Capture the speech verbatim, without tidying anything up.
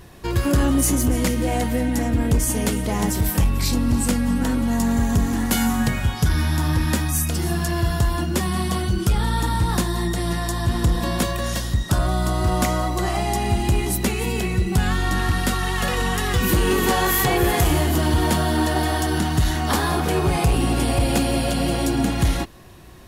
Promises made, every memory saved as reflections in my mind. Hasta mañana, always be mine. Viva forever, I'll be waiting.